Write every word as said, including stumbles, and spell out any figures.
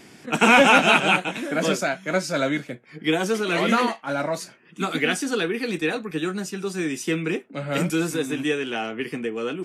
Gracias a, gracias a la Virgen. Gracias a la Virgen. No, a la Rosa. No, gracias a la Virgen literal, porque yo nací el doce de diciembre. Ajá. Entonces es el día de la Virgen de Guadalupe.